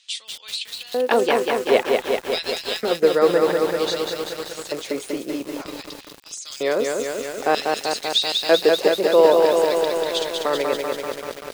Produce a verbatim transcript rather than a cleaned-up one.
Oh yeah, yeah, yeah, yeah, yeah, yeah, yeah. Of the Roman century C E. Yes, yes, of the technical farming and